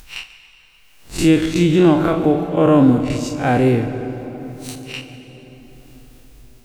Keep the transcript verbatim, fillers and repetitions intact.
Tiek tijno kapok oromo tich ariyo.